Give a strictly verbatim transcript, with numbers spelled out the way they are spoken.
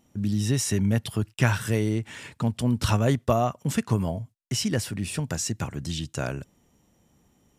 Stabiliser ses mètres carrés, quand on ne travaille pas, on fait comment? Et si la solution passait par le digital?